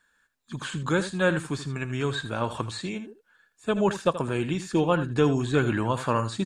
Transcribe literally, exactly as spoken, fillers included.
Deg useggas n alef u tmenmiya u sebɛa u xemsin, tamurt taqbaylit tuɣal ddaw uzaglu afransi